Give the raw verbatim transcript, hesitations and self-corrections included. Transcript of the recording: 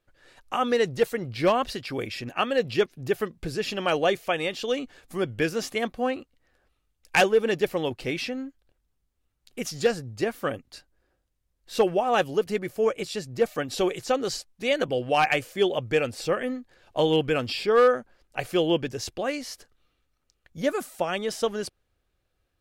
I'm in a different job situation. I'm in a j- different position in my life financially from a business standpoint. I live in a different location. It's just different. So while I've lived here before, it's just different. So it's understandable why I feel a bit uncertain, a little bit unsure. I feel a little bit displaced. You ever find yourself in this